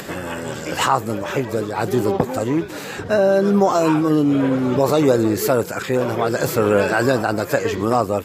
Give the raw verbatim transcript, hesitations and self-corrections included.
الحاضنة الوحيدة لعديد البطارين. الوضعية اللي صارت أخيرا هو على أثر الإعلان عن نتائج مناظر